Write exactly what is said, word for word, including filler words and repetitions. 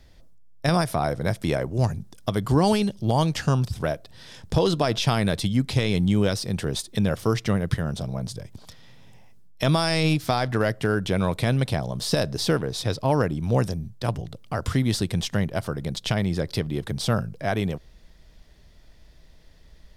M I five and F B I warned of a growing long-term threat posed by China to U K and U S interests in their first joint appearance on Wednesday. M I five Director General Ken McCallum said the service has already more than doubled our previously constrained effort against Chinese activity of concern, adding it